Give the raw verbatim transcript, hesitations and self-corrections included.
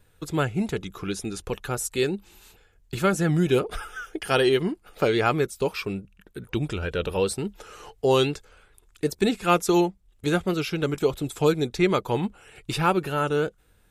Kurz mal hinter die Kulissen des Podcasts gehen. Ich war sehr müde, gerade eben, weil wir haben jetzt doch schon Dunkelheit da draußen. Und jetzt bin ich gerade so, wie sagt man so schön, damit wir auch zum folgenden Thema kommen. Ich habe gerade